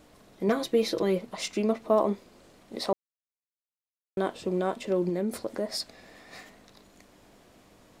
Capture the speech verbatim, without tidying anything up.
And that's basically a streamer pattern. It's a natural, natural nymph like this.